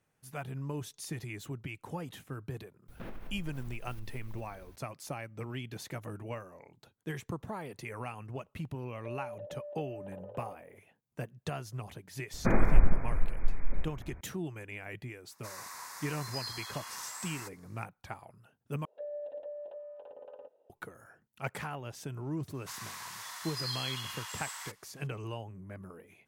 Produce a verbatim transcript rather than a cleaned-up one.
that in most cities would be quite forbidden, even in the untamed wilds outside the rediscovered world. There's propriety around what people are allowed to own and buy. That does not exist within the market. Don't get too many ideas, though. You don't want to be caught stealing in that town. The Marker, a callous and ruthless man, with a mind for tactics and a long memory.